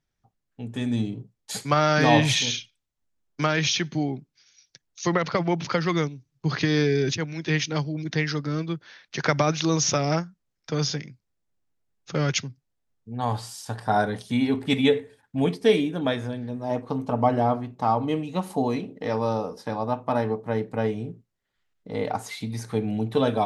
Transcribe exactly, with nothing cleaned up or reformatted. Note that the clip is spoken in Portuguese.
Entendi. Nossa. Mas, mas, tipo, foi uma época boa pra ficar jogando. Porque tinha muita gente na rua, muita gente jogando. Tinha acabado de lançar. Então, assim, foi ótimo. Nossa, cara, que eu queria muito ter ido, mas eu ainda na época eu não trabalhava e tal. Minha amiga foi, ela saiu lá da Paraíba pra ir pra aí. É, assistir, disse que foi muito legal.